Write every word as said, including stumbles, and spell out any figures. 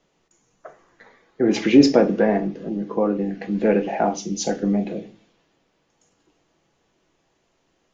It was produced by the band and recorded in a converted house in Sacramento.